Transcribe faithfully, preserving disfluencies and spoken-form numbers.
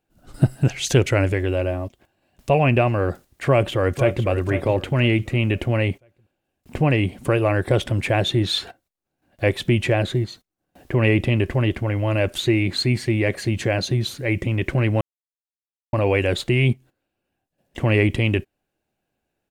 They're still trying to figure that out. Following Daimler trucks are affected by the recall. twenty eighteen to twenty twenty Freightliner Custom Chassis, X B chassis. twenty eighteen to twenty twenty-one F C C C X C chassis. eighteen to twenty-one one oh eight S D. twenty eighteen to